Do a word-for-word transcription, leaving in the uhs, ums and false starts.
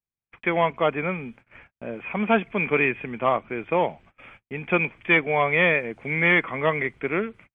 국제공항까지는 삼사십 분 거리에 있습니다. 그래서 인천국제공항에 국내외 관광객들을